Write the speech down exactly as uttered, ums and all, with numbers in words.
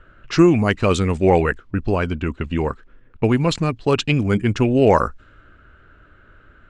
"True, my cousin of Warwick," replied the Duke of York, "but we must not plunge England into war."